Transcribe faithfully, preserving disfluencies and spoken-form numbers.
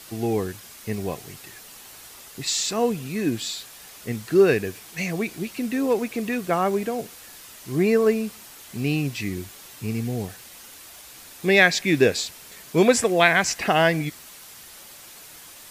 Lord in what we do. We're so used and good of, man, we, we can do what we can do, God. We don't really need you anymore. Let me ask you this. When was the last time you